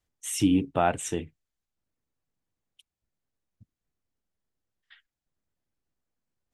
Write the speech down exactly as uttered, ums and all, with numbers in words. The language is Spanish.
Sí, parce.